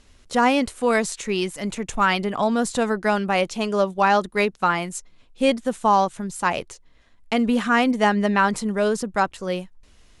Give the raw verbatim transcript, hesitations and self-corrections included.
Giant forest trees, intertwined and almost overgrown by a tangle of wild grapevines, hid the fall from sight, and behind them the mountain rose abruptly,